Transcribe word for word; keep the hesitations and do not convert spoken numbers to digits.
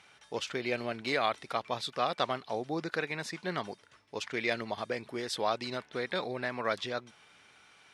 ඔස්ට්‍රේලියානුවන්ගේ ආර්ථික අපහසුතා තමන් අවබෝධ කරගෙන සිටින නමුත් ඔස්ට්‍රේලියානු මහ බැංකුවේ ස්වාධීනත්වයට ඕනෑම රජයක්